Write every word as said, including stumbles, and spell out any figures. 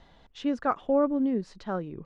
She has got horrible news to tell you.